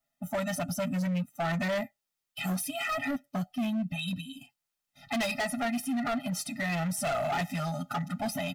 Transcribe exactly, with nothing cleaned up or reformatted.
before this episode goes any farther, Kelsey had her fucking baby. I know you guys have already seen it on Instagram, so I feel comfortable saying